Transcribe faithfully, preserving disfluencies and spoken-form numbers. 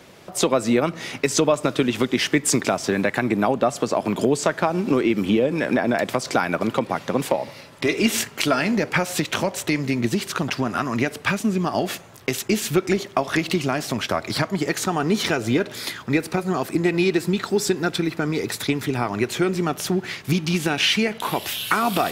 zu rasieren, ist sowas natürlich wirklich Spitzenklasse, denn der kann genau das, was auch ein großer kann, nur eben hier in einer etwas kleineren, kompakteren Form. Der ist klein, der passt sich trotzdem den Gesichtskonturen an. Und jetzt passen Sie mal auf, es ist wirklich auch richtig leistungsstark. Ich habe mich extra mal nicht rasiert und jetzt passen Sie mal auf, in der Nähe des Mikros sind natürlich bei mir extrem viel Haare. Und jetzt hören Sie mal zu, wie dieser Scherkopf arbeitet.